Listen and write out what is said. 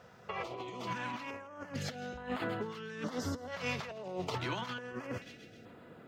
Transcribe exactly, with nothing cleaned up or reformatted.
You had me on time, won't let me say yo. You won't let me